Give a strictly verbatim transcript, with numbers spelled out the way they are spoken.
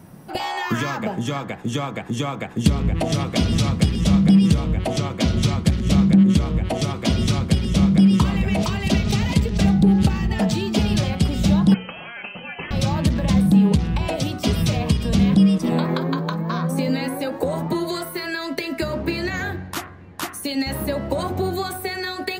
Joga, joga, joga, joga, joga, joga, joga, joga, joga, joga, joga, joga, joga, joga, joga, joga, joga. Olha minha cara de preocupada, D J Leco, joga. Maior do Brasil, é hit certo, né? Se não é seu corpo, você não tem que opinar. Se não é seu corpo, você não tem